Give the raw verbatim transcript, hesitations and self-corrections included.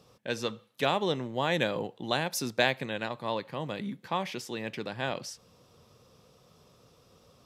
As a goblin wino lapses back in an alcoholic coma, you cautiously enter the house.